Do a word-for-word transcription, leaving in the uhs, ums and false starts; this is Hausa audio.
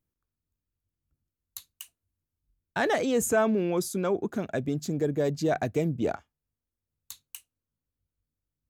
Ana iya samun wasu nau'ukan abincin gargajiya a Gambia.